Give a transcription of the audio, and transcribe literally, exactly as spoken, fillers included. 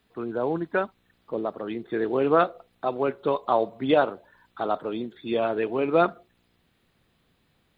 comunidad única, con la provincia de Huelva, ha vuelto a obviar a la provincia de Huelva